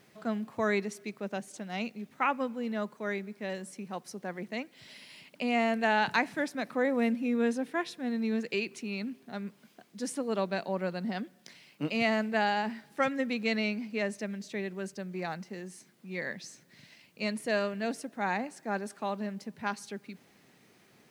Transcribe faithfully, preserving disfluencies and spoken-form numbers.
Welcome Corey to speak with us tonight. You probably know Corey because he helps with everything. And uh, I first met Corey when he was a freshman and he was eighteen. I'm just a little bit older than him. Mm. And uh, from the beginning, he has demonstrated wisdom beyond his years. And so, no surprise, God has called him to pastor people